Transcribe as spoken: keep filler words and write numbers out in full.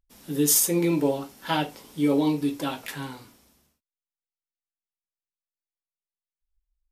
this singing bowl at yowangdu dot com.